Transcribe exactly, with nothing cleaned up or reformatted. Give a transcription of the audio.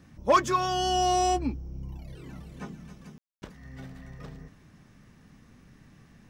هجوم!